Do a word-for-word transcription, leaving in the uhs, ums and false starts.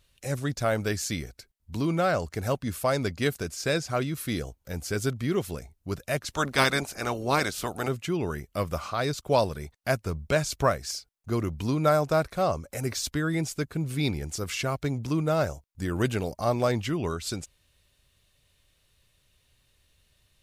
every time they see it. Blue Nile can help you find the gift that says how you feel and says it beautifully, with expert guidance and a wide assortment of jewelry of the highest quality at the best price. Go to Blue Nile dot com and experience the convenience of shopping Blue Nile, the original online jeweler since